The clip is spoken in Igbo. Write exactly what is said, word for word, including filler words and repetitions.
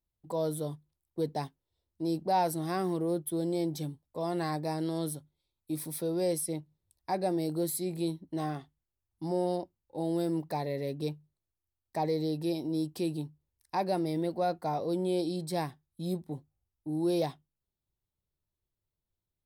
nke ọzọ kweta. N'ikpeazụ ha hụrụ otu onye njem ka ọ na-aga n'ụzọ. Ifufe wee sị, aga m egosi gị na mụ onwe m karịrị gị karịrị gị n'ike gị. Aga m emekwa ka onye ije a yipụ uwe ya.